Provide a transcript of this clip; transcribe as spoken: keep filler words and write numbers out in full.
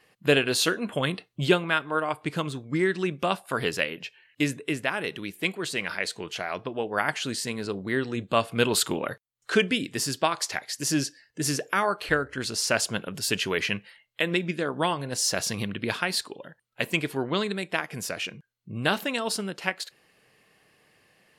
that at a certain point, young Matt Murdock becomes weirdly buff for his age. Is is that it? Do we think we're seeing a high school child, but what we're actually seeing is a weirdly buff middle schooler? Could be. This is box text. This is this is our character's assessment of the situation, and maybe they're wrong in assessing him to be a high schooler. I think if we're willing to make that concession, nothing else in the text